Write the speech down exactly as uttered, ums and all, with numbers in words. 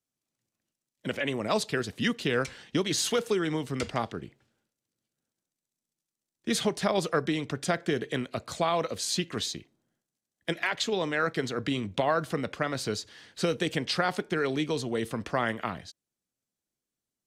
And if anyone else cares, if you care, you'll be swiftly removed from the property. These hotels are being protected in a cloud of secrecy. And actual Americans are being barred from the premises so that they can traffic their illegals away from prying eyes.